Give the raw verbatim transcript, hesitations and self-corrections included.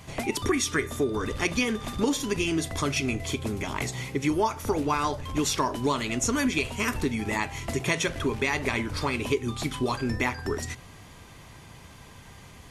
It's pretty straightforward. Again, most of the game is punching and kicking guys. If you walk for a while, you'll start running, and sometimes you have to do that to catch up to a bad guy you're trying to hit who keeps walking backwards.